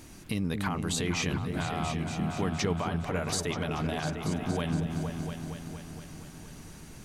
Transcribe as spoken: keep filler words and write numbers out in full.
in the conversation, um, where Joe Biden put out a statement on that when